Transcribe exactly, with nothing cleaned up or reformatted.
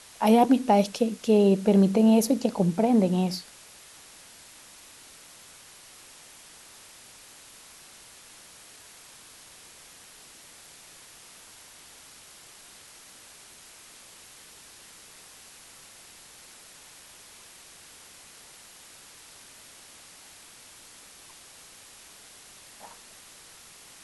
Hay amistades que, que permiten eso y que comprenden eso.